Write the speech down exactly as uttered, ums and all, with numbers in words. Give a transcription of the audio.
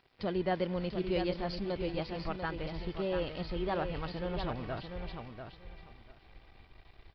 actualidad del municipio y estas noticias importantes, así que enseguida lo hacemos en unos segundos.